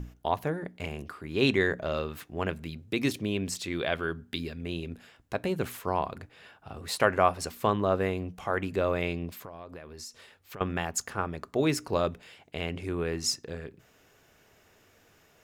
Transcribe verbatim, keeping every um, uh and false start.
author and creator of one of the biggest memes to ever be a meme, Pepe the Frog, uh, who started off as a fun-loving, party-going frog that was from Matt's comic Boys Club, and who was... Uh,